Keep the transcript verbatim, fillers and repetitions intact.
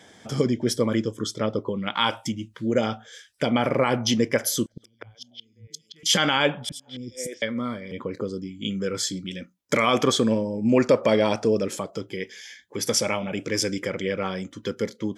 di questo marito frustrato con atti di pura tamarraggine, cazzuccianaggine, è qualcosa di inverosimile. Tra l'altro sono molto appagato dal fatto che questa sarà una ripresa di carriera in tutto e per tutto,